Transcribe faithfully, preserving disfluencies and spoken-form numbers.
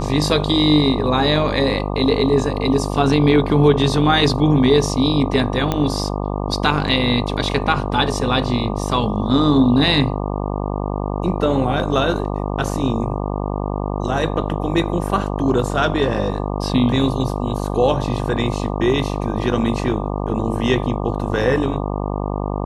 Vi, só que lá é, é- ele- eles, eles fazem meio que um rodízio mais gourmet, assim, tem até uns, uns tar- é, tipo, acho que é tartare, sei lá, de, de salmão, né? Então, lá, lá, assim, lá é pra tu comer com fartura, sabe? É, Sim. tem uns, uns- uns cortes diferentes de peixe que geralmente eu, eu não vi aqui em Porto Velho.